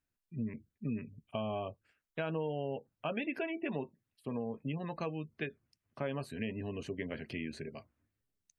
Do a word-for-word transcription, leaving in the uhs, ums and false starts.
うん、うん。ああ。いや、あの、アメリカにいても、その、日本の株って買えますよね。日本の証券会社経由すれば。